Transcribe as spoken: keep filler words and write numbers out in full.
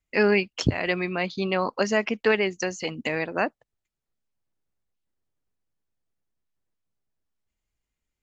Uy, claro, me imagino. O sea que tú eres docente, ¿verdad?